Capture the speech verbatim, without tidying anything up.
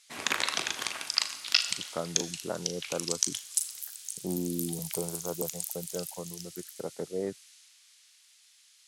buscando un planeta, algo así. Y entonces allá se encuentran con unos extraterrestres